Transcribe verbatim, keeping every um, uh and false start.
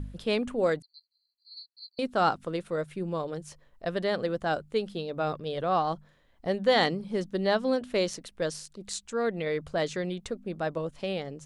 He came towards me thoughtfully for a few moments, evidently without thinking about me at all, and then his benevolent face expressed extraordinary pleasure, and he took me by both hands.